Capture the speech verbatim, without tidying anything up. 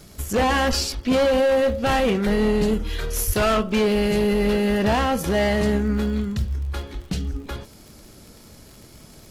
Zaśpiewajmy sobie razem.